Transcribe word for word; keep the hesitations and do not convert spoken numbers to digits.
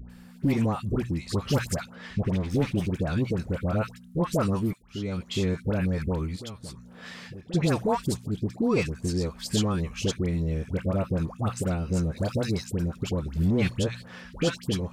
Firma British Szwedzka natomiast z Wielkiej Brytanii ten preparat postanowił przyjąć premię Boris Johnson. Część naukowców krytykuje decyzję o wstrzymaniu szczepień preparatem AstraZeneca, tak jest na przykład w Niemczech, przed czym